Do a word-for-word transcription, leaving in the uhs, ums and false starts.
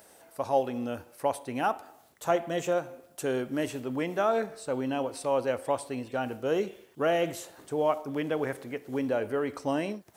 for holding the frosting up. Tape measure to measure the window so we know what size our frosting is going to be. Rags to wipe the window. We have to get the window very clean.